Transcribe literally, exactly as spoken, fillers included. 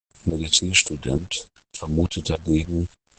Medizinstudent vermutet dagegen